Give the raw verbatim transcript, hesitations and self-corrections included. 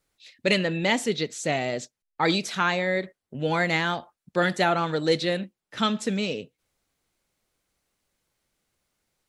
But in the message, it says, are you tired, worn out, burnt out on religion? Come to me.